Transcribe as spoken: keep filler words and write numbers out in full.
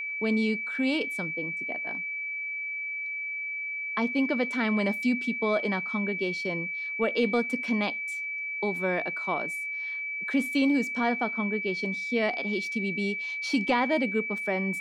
when you create something together. I think of a time when a few people in our congregation were able to connect over a cause. Christine, who's part of our congregation here at H T B B, she gathered a group of friends